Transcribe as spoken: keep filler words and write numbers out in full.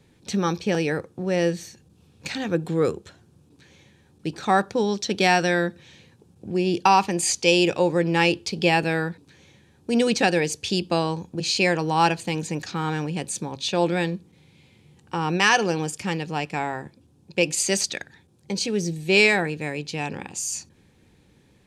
to Montpelier with kind of a group. We carpooled together. We often stayed overnight together. We knew each other as people. We shared a lot of things in common. We had small children. Uh, Madeline was kind of like our big sister, and she was very, very generous.